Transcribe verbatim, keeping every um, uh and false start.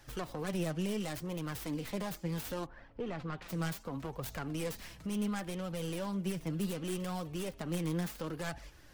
flojo variable, las mínimas en ligero ascenso y las máximas con pocos cambios. Mínima de nueve en León, diez en Villablino, diez también en Astorga